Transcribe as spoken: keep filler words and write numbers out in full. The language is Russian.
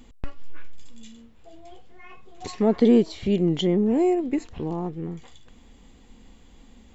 смотреть фильм джейн эйр бесплатно